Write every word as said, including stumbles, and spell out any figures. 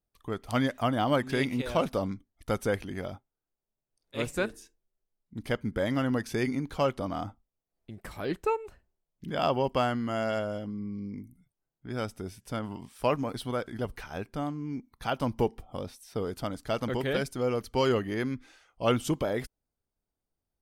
Gut, habe ich, hab ich auch mal gesehen, in Kaltern tatsächlich auch. Weißt du das? Ein Captain Bang habe ich mal gesehen, in Kaltern auch. In Kaltern? Ja, war beim, ähm, wie heißt das? Jetzt fällt mir, ist mir da, ich glaube, Kaltern, Kaltern Pop heißt. So, jetzt habe ich das Kaltern okay. Pop Festival, hat es ein paar Jahre gegeben. Allem super echt.